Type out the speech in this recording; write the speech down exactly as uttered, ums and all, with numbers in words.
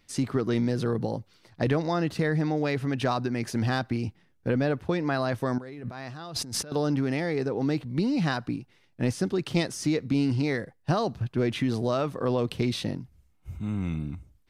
secretly miserable. I don't want to tear him away from a job that makes him happy, but I'm at a point in my life where I'm ready to buy a house and settle into an area that will make me happy, and I simply can't see it being here. Help! Do I choose love or location? Hmm.